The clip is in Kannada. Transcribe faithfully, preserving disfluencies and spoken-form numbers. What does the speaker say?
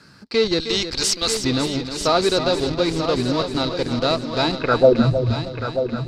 ಯುಕೆಯಲ್ಲಿ ಕ್ರಿಸ್ಮಸ್ ದಿನವು ಸಾವಿರದ ಒಂಬೈನೂರ ಮೂವತ್ನಾಲ್ಕರಿಂದ ಬ್ಯಾಂಕ್